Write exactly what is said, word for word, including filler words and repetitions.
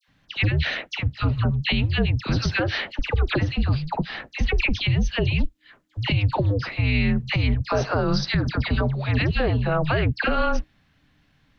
quieren que todos lo tengan y todo eso, o sea, es que me parece ilógico. Dicen que quieren salir de como que del pasado, ¿cierto? Que la mujer es la del ama de casa.